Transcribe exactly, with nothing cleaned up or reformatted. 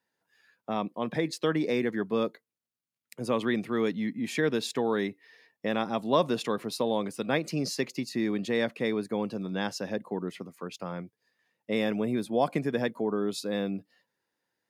Um, on page thirty-eight of your book, as I was reading through it, you you share this story, and I, I've loved this story for so long. It's the nineteen sixty-two when J F K was going to the NASA headquarters for the first time. And when he was walking through the headquarters and